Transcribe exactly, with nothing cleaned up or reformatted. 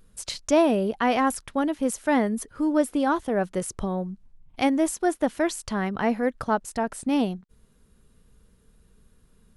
Today, I asked one of his friends who was the author of this poem, and this was the first time I heard Klopstock's name.